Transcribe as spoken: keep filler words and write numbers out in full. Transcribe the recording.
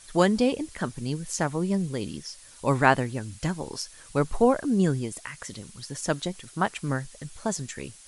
One day in company with several young ladies, or rather young devils, where poor Amelia's accident was the subject of much mirth and pleasantry.